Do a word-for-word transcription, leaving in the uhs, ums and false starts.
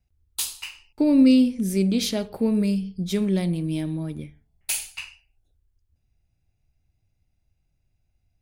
Kumi zidisha kumi, jumla ni mia moja.